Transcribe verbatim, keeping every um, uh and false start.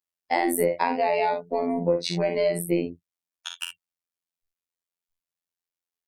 Eze agaghị akwụ n'ụbọchị Wenezdee.